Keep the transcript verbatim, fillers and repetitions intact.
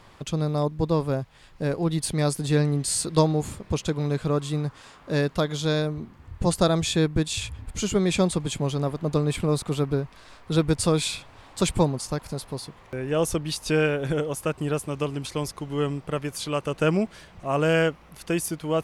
przeznaczone na odbudowę ulic, miast, dzielnic, domów poszczególnych rodzin, także postaram się być w przyszłym miesiącu, być może nawet na Dolnym Śląsku, żeby, żeby coś, coś pomóc, tak, w ten sposób. Ja osobiście ostatni raz na Dolnym Śląsku byłem prawie trzy lata temu, ale w tej sytuacji